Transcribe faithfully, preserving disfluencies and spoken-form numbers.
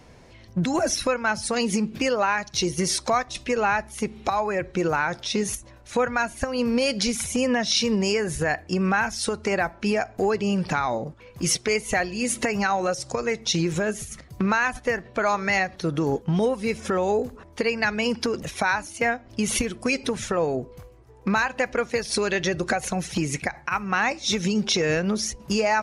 Duas formações em Pilates, Scott Pilates e Power Pilates, formação em Medicina Chinesa e Massoterapia Oriental, especialista em aulas coletivas, Master Pro Método Move Flow, treinamento fáscia e circuito Flow. Marta é professora de Educação Física há mais de vinte anos e é a